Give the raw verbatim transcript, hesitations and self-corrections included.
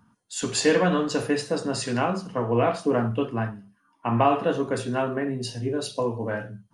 S'observen onze festes nacionals regulars durant tot l'any, amb altres ocasionalment inserides pel govern.